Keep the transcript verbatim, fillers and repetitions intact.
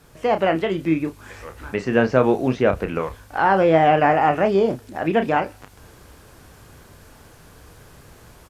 C'est per Angeli Puyo. Mais c'est dans ça où s'y a fait l'or. Ah, mais al Rayé, à Villarreal.